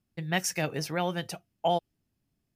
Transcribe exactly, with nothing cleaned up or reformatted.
in Mexico is relevant to all